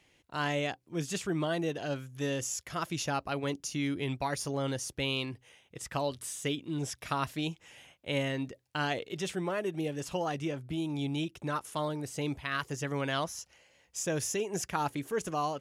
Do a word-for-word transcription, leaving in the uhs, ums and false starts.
I was just reminded of this coffee shop I went to in Barcelona, Spain. It's called Satan's Coffee. And uh, it just reminded me of this whole idea of being unique, not following the same path as everyone else. So Satan's Coffee, first of all,